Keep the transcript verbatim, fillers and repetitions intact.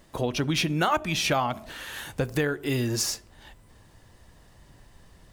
culture. We should not be shocked that there is